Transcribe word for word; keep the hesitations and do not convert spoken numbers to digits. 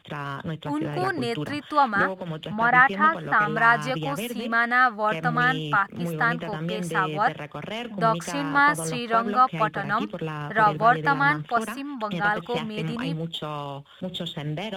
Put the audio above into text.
उनको नेतृत्वमा मराठा साम्राज्यको सिमाना वर्तमान पाकिस्तानको पेशावर, दक्षिणमा श्रीरङ्गपट्टनम र वर्तमान पश्चिम बङ्गालको मेदिनी